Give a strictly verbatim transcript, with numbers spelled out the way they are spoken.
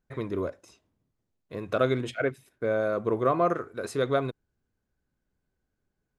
من دلوقتي. انت راجل مش عارف آه، بروجرامر، لا سيبك بقى من